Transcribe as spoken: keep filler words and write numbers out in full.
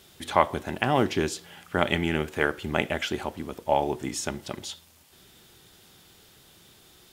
We talk with an allergist for how immunotherapy might actually help you with all of these symptoms.